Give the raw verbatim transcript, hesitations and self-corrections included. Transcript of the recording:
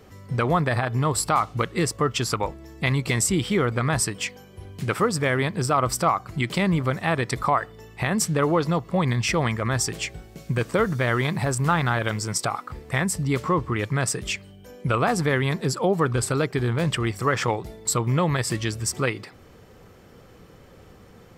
the one that had no stock but is purchasable, and you can see here the message. The first variant is out of stock, you can't even add it to cart, hence there was no point in showing a message. The third variant has nine items in stock, hence the appropriate message. The last variant is over the selected inventory threshold, so no message is displayed.